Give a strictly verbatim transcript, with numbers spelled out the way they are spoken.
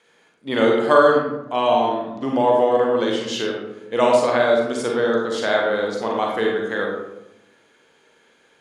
you know, her um, Lou Marvo in a relationship. It also has Miss America Chavez, one of my favorite characters.